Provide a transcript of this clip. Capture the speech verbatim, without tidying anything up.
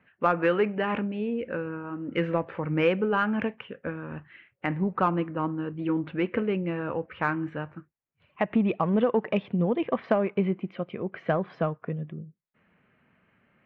Wat wil ik daarmee? Uh, is dat voor mij belangrijk? Uh, en hoe kan ik dan uh, die ontwikkeling uh, op gang zetten? Heb je die anderen ook echt nodig of zou je, is het iets wat je ook zelf zou kunnen doen?